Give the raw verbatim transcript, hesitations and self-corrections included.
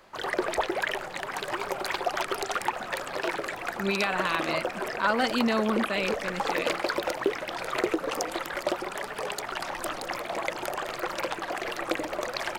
We gotta have it. I'll let you know once I finish it.